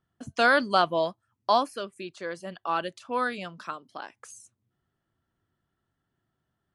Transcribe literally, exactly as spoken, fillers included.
The third level also features an auditorium complex.